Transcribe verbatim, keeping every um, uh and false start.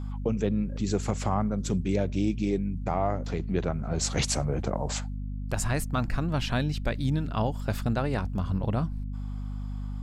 Und wenn diese Verfahren dann zum B A G gehen, da treten wir dann als Rechtsanwälte auf. Das heißt, man kann wahrscheinlich bei Ihnen auch Referendariat machen, oder?